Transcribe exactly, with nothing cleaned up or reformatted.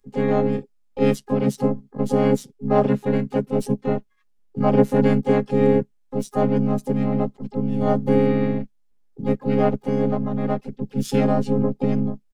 de Gaby es por esto, o sea, es más referente a T-Z, más referente a que pues tal vez no has tenido la oportunidad de, de cuidarte de la manera que tú quisieras, yo lo entiendo,